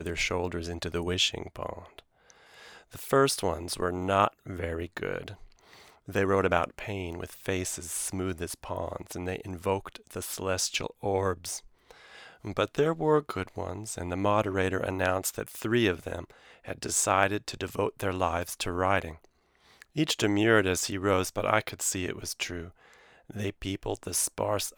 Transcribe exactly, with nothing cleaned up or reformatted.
their shoulders into the wishing pond. The first ones were not very good. They wrote about pain with faces smooth as ponds, and they invoked the celestial orbs. But there were good ones, and the moderator announced that three of them had decided to devote their lives to writing. Each demurred as he rose, but I could see it was true. They peopled the sparse